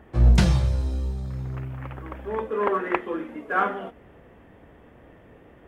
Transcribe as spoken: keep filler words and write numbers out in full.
Nosotros le solicitamos